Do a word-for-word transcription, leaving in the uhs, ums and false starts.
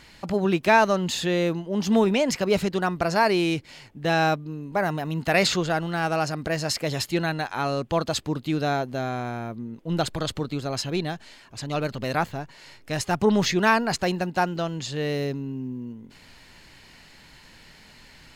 a publicar doncs, eh, uns moviments que havia fet un empresari de, bueno, amb interessos en una de les empreses que gestionen el port esportiu de, de, un dels ports esportius de la Sabina, el senyor Alberto Pedraza, que està promocionant, està intentant doncs, eh,